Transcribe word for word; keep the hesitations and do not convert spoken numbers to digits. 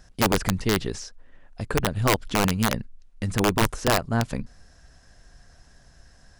It was contagious. I could not help joining in, and so we both sat laughing.